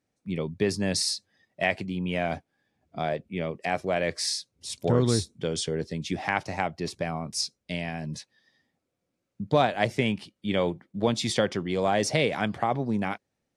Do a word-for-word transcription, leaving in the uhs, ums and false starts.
you know, business, academia, uh, you know, athletics, sports, totally. Those sort of things. You have to have disbalance. And, but I think, you know, once you start to realize, hey, I'm probably not